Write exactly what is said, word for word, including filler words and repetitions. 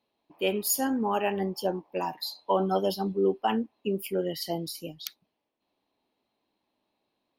Intensa mor en exemplars o no desenvolupen inflorescències.